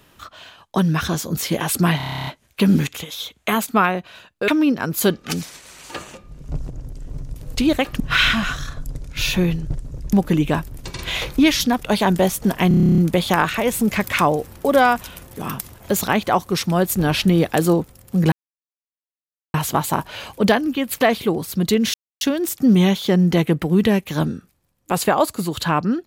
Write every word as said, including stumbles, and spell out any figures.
und mache es uns hier erstmal gemütlich. Erstmal Kamin anzünden. Direkt, ach, schön, muckeliger. Ihr schnappt euch am besten einen Becher heißen Kakao oder, ja, es reicht auch geschmolzener Schnee, also ein Glas Wasser. Und dann geht's gleich los mit den schönsten Märchen der Gebrüder Grimm. Was wir ausgesucht haben,